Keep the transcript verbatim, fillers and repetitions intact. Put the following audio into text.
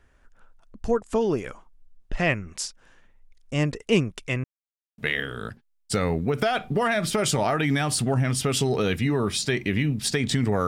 portfolio, pens, and ink and bear. So with that Warhammer special, I already announced the Warhammer special. Uh, if you are stay if you stay tuned to our